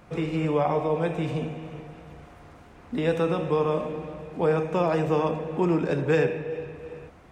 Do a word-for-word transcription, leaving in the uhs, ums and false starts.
وعظمته ليتدبر ويتعظ أولو الألباب.